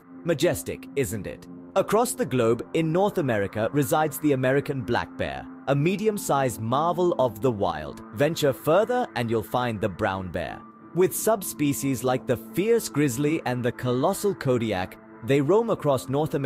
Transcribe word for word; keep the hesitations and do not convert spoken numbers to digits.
Majestic, isn't it? Across the globe, in North America, resides the American black bear, a medium-sized marvel of the wild. Venture further and you'll find the brown bear. With subspecies like the fierce grizzly and the colossal Kodiak, they roam across North America.